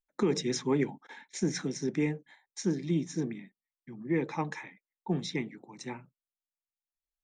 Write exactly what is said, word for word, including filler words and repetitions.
各竭所有，自策自编，自立自勉，踊跃慷慨，贡献于国家。